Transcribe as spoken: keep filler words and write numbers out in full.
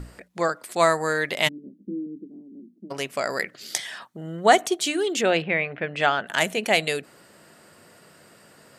work forward and leap forward. What did you enjoy hearing from John? I think I know